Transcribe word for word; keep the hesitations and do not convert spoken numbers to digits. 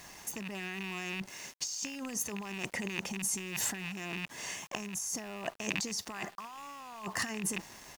the barren one. She was the one that couldn't conceive for him. And so it just brought all kinds of